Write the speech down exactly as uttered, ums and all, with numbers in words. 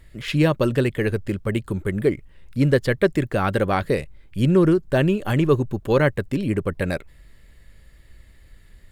ஷியா பல்கலைக்கழகத்தில் படிக்கும் பெண்கள் இந்தச் சட்டத்திற்கு ஆதரவாக இன்னொரு தனி அணிவகுப்பு போராட்டத்தில் ஈடுபட்டனர்.